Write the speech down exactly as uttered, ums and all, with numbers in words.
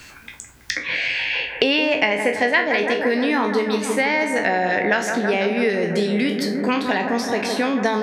Et euh, cette réserve, elle a été connue en deux mille seize euh, lorsqu'il y a eu euh, des luttes contre la construction d'un